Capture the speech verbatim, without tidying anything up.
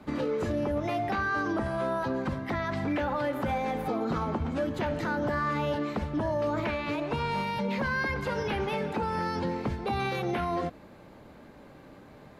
Chiều nay có mưa, khắp lối về phường học vui trong thơ ngây. Mùa hè đến hết trong niềm yêu thương để nụ.